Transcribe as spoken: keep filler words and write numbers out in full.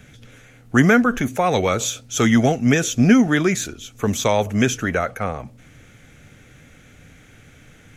Remember to follow us so you won't miss new releases from solved mystery dot com.